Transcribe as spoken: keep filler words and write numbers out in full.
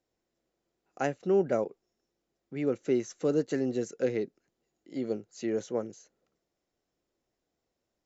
I have no doubt we will face further challenges ahead, even serious ones.